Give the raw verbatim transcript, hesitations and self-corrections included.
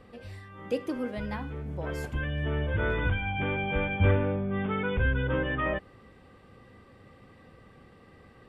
দেখতে ভুলবেন না বস টু।